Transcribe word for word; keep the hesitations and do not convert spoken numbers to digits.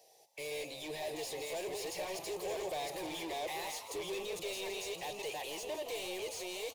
And you had this incredibly talented quarterback who you asked to win you games at the end of a game.